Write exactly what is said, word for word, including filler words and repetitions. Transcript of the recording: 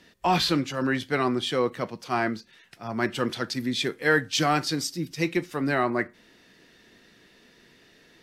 awesome drummer. He's been on the show a couple times. Uh, my Drum Talk T V show, Eric Johnson. Steve, take it from there. I'm like,